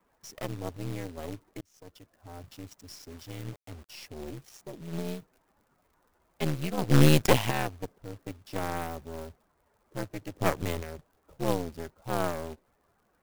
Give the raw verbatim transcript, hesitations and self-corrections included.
and loving your life is such a conscious decision and choice that you make. And you don't need to have the perfect job or perfect apartment or clothes or car or